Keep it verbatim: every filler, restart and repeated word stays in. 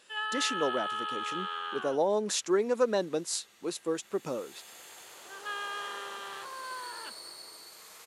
Additional ratification, with a long string of amendments, was first proposed.